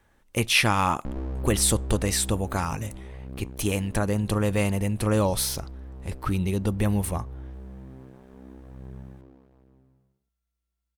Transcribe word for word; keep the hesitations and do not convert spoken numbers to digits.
e c'ha quel sottotesto vocale che ti entra dentro le vene, dentro le ossa, e quindi che dobbiamo fare?